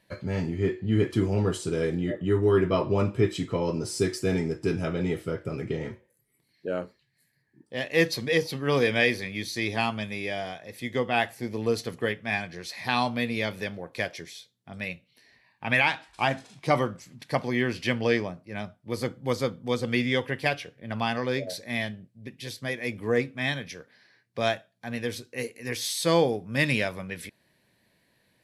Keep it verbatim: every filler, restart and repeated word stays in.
Man, you hit you hit two homers today, and you're you're worried about one pitch you called in the sixth inning that didn't have any effect on the game. Yeah, it's it's really amazing. You see how many. Uh, if you go back through the list of great managers, how many of them were catchers? I mean, I mean, I I covered a couple of years. Jim Leyland, you know, was a was a was a mediocre catcher in the minor leagues, yeah. and just made a great manager. But I mean, there's there's so many of them. If you